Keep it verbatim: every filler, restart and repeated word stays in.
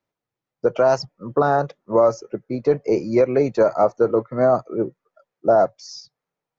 The transplant was repeated a year later after leukemia relapse.